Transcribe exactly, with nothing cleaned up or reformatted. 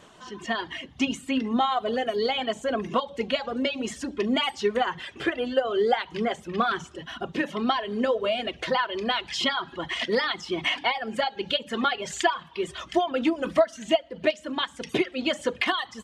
Time. D C, Marvel, and Atlantis, and them both together made me supernatural. Pretty little Loch Ness monster. Appear from out of nowhere in a cloud of knock chomper. Launching atoms out the gates of my esophagus. Former universes at the base of my superior subconscious.